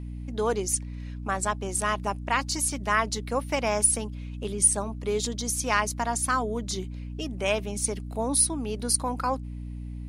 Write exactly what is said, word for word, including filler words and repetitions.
mas apesar da praticidade que oferecem, eles são prejudiciais para a saúde e devem ser consumidos com cautela.